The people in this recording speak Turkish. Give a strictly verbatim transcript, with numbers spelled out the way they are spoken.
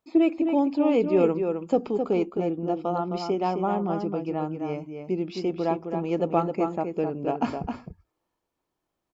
Sürekli kontrol ediyorum. Tapu kayıtlarında falan bir şeyler var mı acaba giren diye. Biri bir şey bıraktı mı ya da banka hesaplarında.